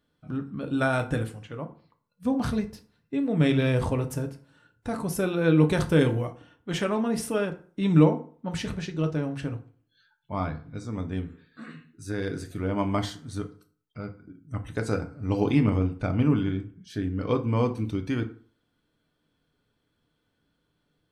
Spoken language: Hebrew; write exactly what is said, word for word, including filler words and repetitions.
לטלפון שלו, והוא מחליט. אם הוא מייל יכול לצאת, טק עושה, לוקח את האירוע, ושלום על ישראל. אם לא, ממשיך בשגרת היום שלו. וואי, איזה מדהים. זה, זה כאילו היה ממש, זה, האפליקציה לא רואים, אבל תאמינו לי שהיא מאוד מאוד אינטואיטיבית.